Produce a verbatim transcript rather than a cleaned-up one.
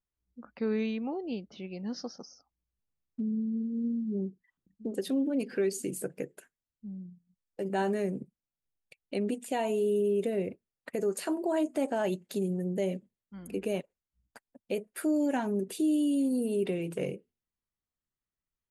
그렇게 의문이 들긴 했었었어. 음, 진짜 충분히 그럴 수 있었겠다. 음, 나는 엠비티아이를 그래도 참고할 때가 있긴 있는데, 음, 그게 F랑 T를 이제